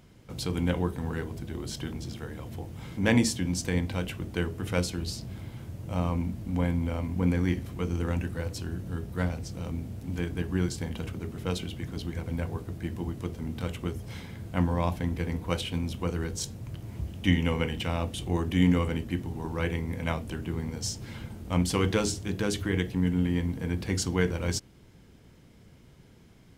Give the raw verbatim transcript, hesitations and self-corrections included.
So the networking we're able to do with students is very helpful. Many students stay in touch with their professors um, when um, when they leave, whether they're undergrads or, or grads. Um, they, they really stay in touch with their professors because we have a network of people we put them in touch with, and we're often getting questions, whether it's, do you know of any jobs, or do you know of any people who are writing and out there doing this? Um, so it does, it does create a community, and, and it takes away that isolation.